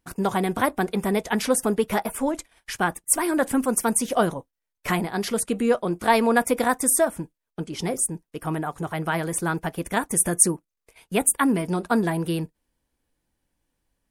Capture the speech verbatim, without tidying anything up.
noch einen Breitband-Internetanschluss von B K F holt, spart zweihundertfünfundzwanzig Euro. Keine Anschlussgebühr und drei Monate gratis surfen. Und die Schnellsten bekommen auch noch ein Wireless-LAN-Paket gratis dazu. Jetzt anmelden und online gehen.